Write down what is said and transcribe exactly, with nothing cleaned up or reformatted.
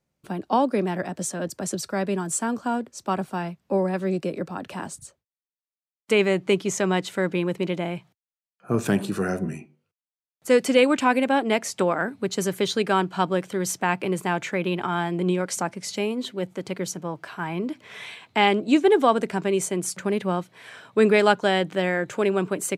Find all Grey Matter episodes by subscribing on SoundCloud, Spotify, or wherever you get your podcasts. David, thank you so much for being with me today. Oh, thank you for having me. So today we're talking about Nextdoor, which has officially gone public through a SPAC and is now trading on the New York Stock Exchange with the ticker symbol KIND. And you've been involved with the company since twenty twelve, when Greylock led their twenty-one point six